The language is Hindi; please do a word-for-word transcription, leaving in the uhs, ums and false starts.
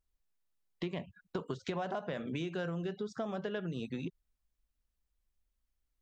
ठीक है? तो उसके बाद आप एमबीए करोगे तो उसका मतलब नहीं है, क्योंकि